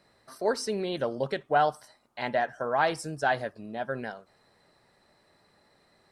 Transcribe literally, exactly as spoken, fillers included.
forcing me to look at wealth and at horizons I have never known.